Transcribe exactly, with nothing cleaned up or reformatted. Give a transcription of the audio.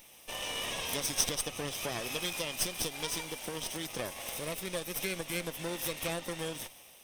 Guess it's just the first foul. In the meantime, Simpson missing the first free throw. So that's, you know, this game, a game of moves and counter moves.